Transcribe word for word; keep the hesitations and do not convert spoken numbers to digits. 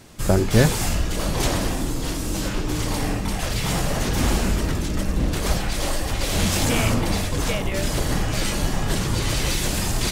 Danke.